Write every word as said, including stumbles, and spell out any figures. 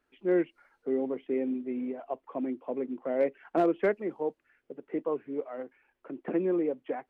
commissioners who are overseeing the uh, upcoming public inquiry. And I would certainly hope that the people who are continually objecting